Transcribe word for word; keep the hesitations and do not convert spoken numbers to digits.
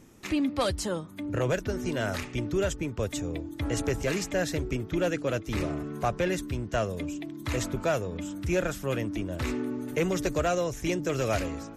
Pimpocho. Roberto Encinar, Pinturas Pimpocho. Especialistas en pintura decorativa, papeles pintados, estucados, tierras florentinas. Hemos decorado cientos de hogares.